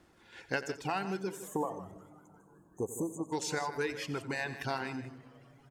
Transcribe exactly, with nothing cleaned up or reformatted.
At the time of the flood, the physical salvation of mankind